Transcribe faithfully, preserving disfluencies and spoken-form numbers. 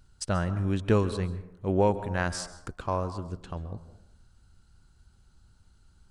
Stein, who was dozing, awoke and asked the cause of the tumult.